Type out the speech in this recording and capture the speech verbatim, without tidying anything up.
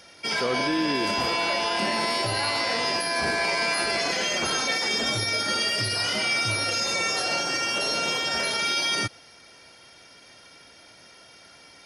चढ़दी